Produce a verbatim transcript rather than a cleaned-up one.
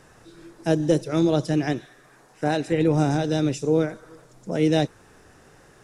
أدت عمرة عنه، فهل فعلها هذا مشروع؟ وإذا